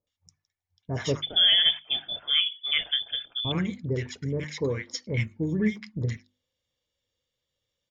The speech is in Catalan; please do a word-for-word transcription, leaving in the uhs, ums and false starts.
La fotografia online dels primers coets en públic de